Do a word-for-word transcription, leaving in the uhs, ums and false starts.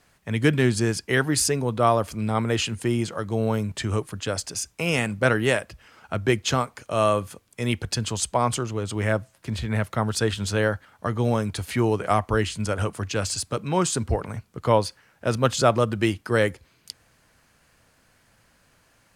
And the good news is every single dollar from the nomination fees are going to Hope for Justice. And better yet, a big chunk of any potential sponsors, as we have continue to have conversations there, are going to fuel the operations at Hope for Justice. But most importantly, because as much as I'd love to be Greg,